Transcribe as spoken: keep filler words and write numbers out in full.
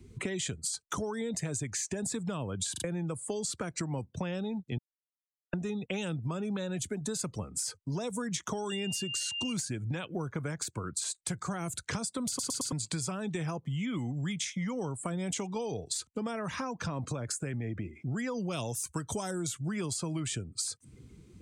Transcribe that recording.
Corient has extensive knowledge spanning the full spectrum of planning, funding, and money management disciplines. Leverage Corient's exclusive network of experts to craft custom solutions designed to help you reach your financial goals, no matter how complex they may be. Real wealth requires real solutions.